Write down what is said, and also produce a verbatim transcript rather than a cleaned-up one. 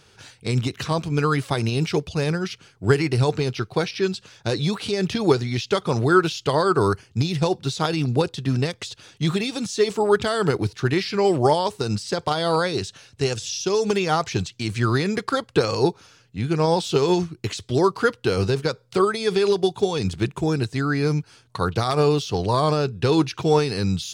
and get complimentary financial planners ready to help answer questions, uh, you can too, whether you're stuck on where to start or need help deciding what to do next. You can even save for retirement with traditional Roth and S E P I R As. They have so many options. If you're into crypto, you can also explore crypto. They've got thirty available coins: Bitcoin, Ethereum, Cardano, Solana, Dogecoin, and